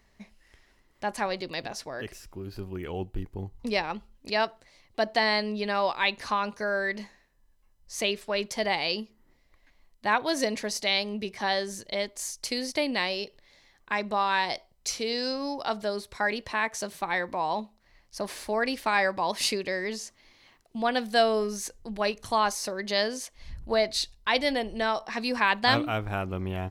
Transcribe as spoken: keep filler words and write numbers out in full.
That's how I do my best work. Exclusively old people. Yeah. Yep. But then, you know, I conquered Safeway today. That was interesting because it's Tuesday night. I bought two of those party packs of Fireball. So forty Fireball shooters. One of those White Claw Surges, which I didn't know. Have you had them? I've, I've had them, yeah.